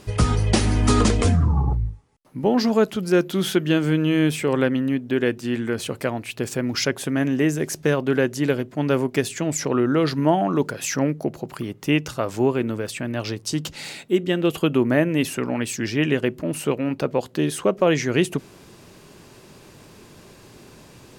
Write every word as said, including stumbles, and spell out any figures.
Bonjour à toutes et à tous, bienvenue sur la Minute de la D I L sur quarante-huit F M où chaque semaine les experts de la D I L répondent à vos questions sur le logement, location, copropriété, travaux, rénovation énergétique et bien d'autres domaines. Et selon les sujets, les réponses seront apportées soit par les juristes